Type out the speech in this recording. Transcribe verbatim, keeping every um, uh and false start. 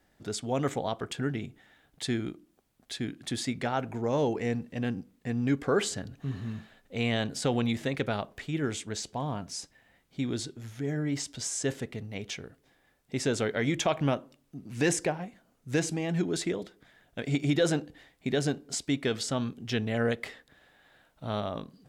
this wonderful opportunity to to to see God grow in in a, in a new person. Mm-hmm. And so when you think about Peter's response, he was very specific in nature. He says, are, are you talking about this guy, this man who was healed? He, he doesn't he doesn't speak of some generic uh,